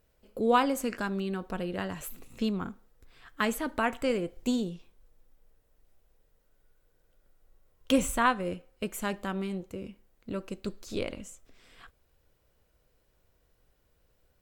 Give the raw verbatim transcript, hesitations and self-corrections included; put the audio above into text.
cuál es el camino para ir a la cima, a esa parte de ti que sabe exactamente lo que tú quieres.